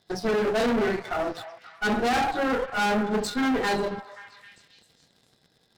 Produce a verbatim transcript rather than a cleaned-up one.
sort of veterinary college. Um, after um, the term as a